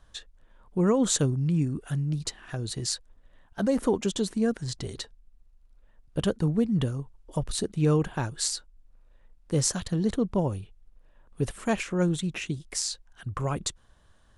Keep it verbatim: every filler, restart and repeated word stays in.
were also new and neat houses, and they thought just as the others did. But at the window opposite the old house there sat a little boy with fresh rosy cheeks and bright